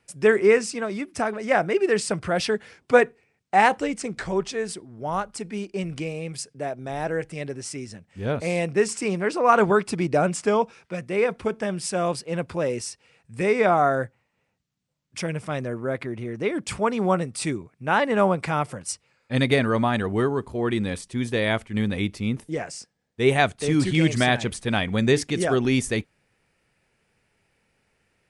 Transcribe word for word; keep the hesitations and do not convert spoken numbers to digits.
there is, you know, you talk about, yeah, maybe there's some pressure, but athletes and coaches want to be in games that matter at the end of the season. Yes. And this team, there's a lot of work to be done still, but they have put themselves in a place. They are trying to find their record here. They are twenty-one and two, nine and oh in conference. And again, reminder, we're recording this Tuesday afternoon, the eighteenth. Yes. They have two, they have two huge matchups tonight. tonight. When this gets yeah. released, they